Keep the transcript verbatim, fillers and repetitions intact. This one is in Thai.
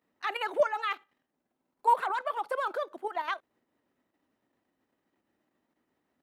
อันนี้ไงกูพูดแล้วไงกูขับรถมาหกชั่วโมงครึ่งกูพูดแล้ว